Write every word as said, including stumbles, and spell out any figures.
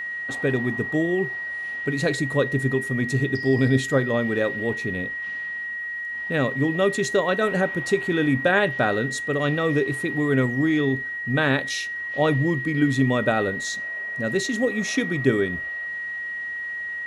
much better with the ball, but it's actually quite difficult for me to hit the ball in a straight line without watching it. Now, you'll notice that I don't have particularly bad balance, but I know that if it were in a real match, I would be losing my balance. Now, this is what you should be doing.